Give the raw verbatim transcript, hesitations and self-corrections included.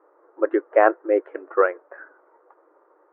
but you can't make him drink.